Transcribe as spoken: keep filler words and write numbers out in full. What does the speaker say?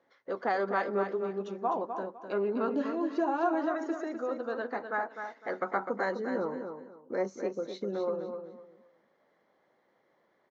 Eu quero mais meu domingo de volta. Eu me mandei já, mas já vai ser segunda, mas eu não quero pra, quero pra faculdade, não. Mas sim, continua.